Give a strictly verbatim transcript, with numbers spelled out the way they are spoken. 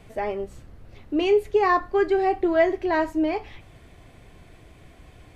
science means कि आपको जो है ट्वेल्थ क्लास में